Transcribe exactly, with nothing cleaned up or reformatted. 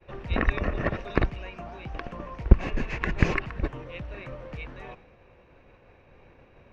Ito yung puputol ng line ko eh. Ito eh, ito yung